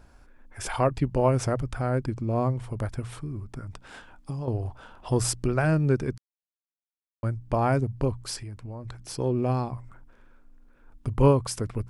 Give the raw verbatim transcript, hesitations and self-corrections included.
His hearty boy's appetite did long for better food, and oh, how splendid it went by the books he had wanted so long, the books that would